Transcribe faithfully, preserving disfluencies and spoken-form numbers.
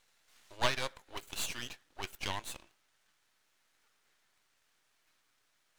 Light Up with the Street with Johnson.